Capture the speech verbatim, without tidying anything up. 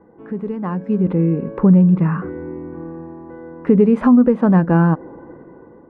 그들의 나귀들을 보내니라. 그들이 성읍에서 나가